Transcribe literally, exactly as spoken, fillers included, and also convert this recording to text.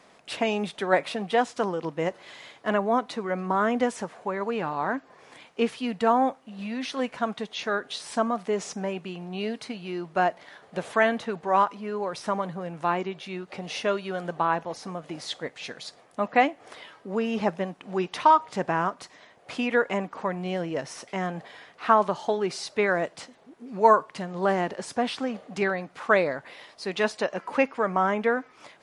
change direction just a little bit, and I want to remind us of where we are. If you don't usually come to church, some of this may be new to you, but the friend who brought you or someone who invited you can show you in the Bible some of these scriptures. Okay? We have been, we talked about Peter and Cornelius and how the Holy Spirit worked and led, especially during prayer. So just a, a quick reminder,